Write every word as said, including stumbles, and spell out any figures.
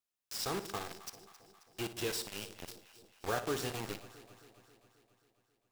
Sometimes it just means representing the